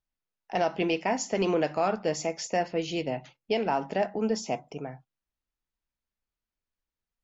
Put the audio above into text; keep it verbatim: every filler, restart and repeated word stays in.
En el primer cas tenim un acord de sexta afegida i en l'altre un de sèptima.